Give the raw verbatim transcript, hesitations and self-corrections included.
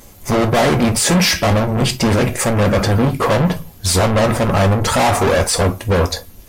wobei die Zündspannung nicht direkt von der Batterie kommt, sondern von einem Trafo erzeugt wird.